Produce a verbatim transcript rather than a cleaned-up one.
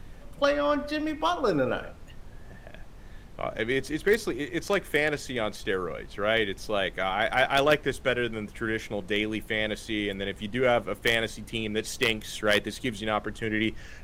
Play on Jimmy Butler tonight. uh, I mean, it's it's basically it's like fantasy on steroids, right? It's like uh, I I like this better than the traditional daily fantasy. And then if you do have a fantasy team that stinks, right, this gives you an opportunity